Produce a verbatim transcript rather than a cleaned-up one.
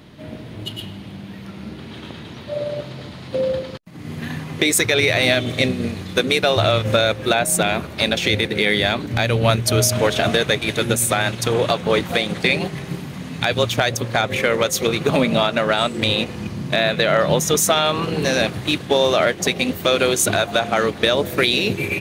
Basically, I am in the middle of the plaza in a shaded area. I don't want to scorch under the heat of the sun to avoid fainting. I will try to capture what's really going on around me. And there are also some uh, people are taking photos at the Haru Belfry.